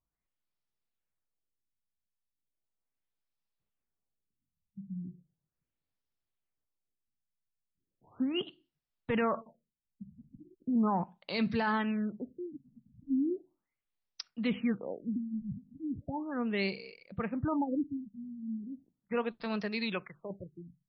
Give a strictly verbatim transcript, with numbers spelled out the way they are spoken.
Ujú. Sí, pero no, en plan, de ciudad, donde, por ejemplo, Madrid, yo lo que tengo entendido y lo que sé, porque